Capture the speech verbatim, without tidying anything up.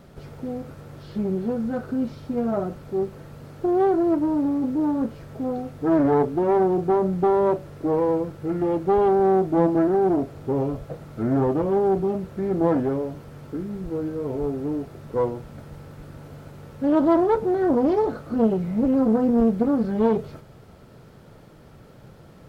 Чим же захищати старого лубочку? Льодовом бабка, льодовом любка, льодовом ти моя, ти моя голубка. Льодород нелегкий, любий мій дружечку.